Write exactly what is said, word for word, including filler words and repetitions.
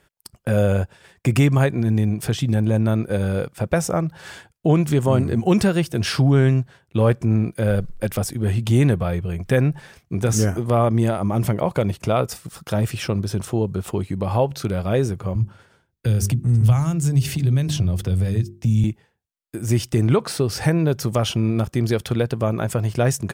äh, Gegebenheiten in den verschiedenen Ländern äh, verbessern. Und wir wollen mhm. im Unterricht in Schulen Leuten äh, etwas über Hygiene beibringen. Denn, und das ja. war mir am Anfang auch gar nicht klar, jetzt greife ich schon ein bisschen vor, bevor ich überhaupt zu der Reise komme. Äh, es gibt mhm. wahnsinnig viele Menschen auf der Welt, die sich den Luxus, Hände zu waschen, nachdem sie auf Toilette waren, einfach nicht leisten